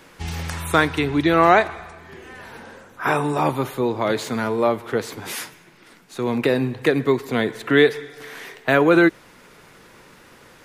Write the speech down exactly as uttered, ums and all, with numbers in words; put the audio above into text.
Thank you. We doing all right? I love a full house and I love Christmas. So I'm getting getting both tonight. It's great. Uh, whether